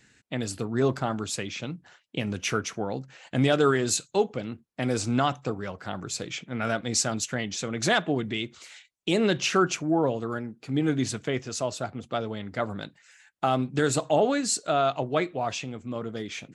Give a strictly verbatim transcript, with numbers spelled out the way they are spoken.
and is the real conversation in the church world, and the other is open and is not the real conversation. And now that may sound strange. So an example would be in the church world or in communities of faith, this also happens, by the way, in government, um, there's always uh, a whitewashing of motivation.